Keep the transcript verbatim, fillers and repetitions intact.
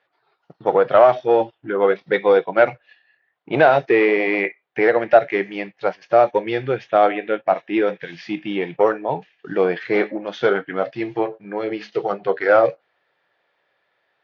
un poco de trabajo, luego ve- vengo de comer. Y nada, te, te quería comentar que mientras estaba comiendo, estaba viendo el partido entre el City y el Bournemouth. Lo dejé uno cero el primer tiempo, no he visto cuánto ha quedado.